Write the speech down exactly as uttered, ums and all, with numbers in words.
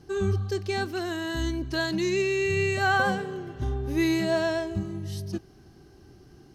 Porque que a ventania vieste